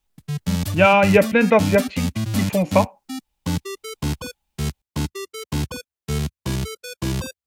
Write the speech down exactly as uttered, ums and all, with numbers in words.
Il y a, y a plein d'Asiatiques qui font ça.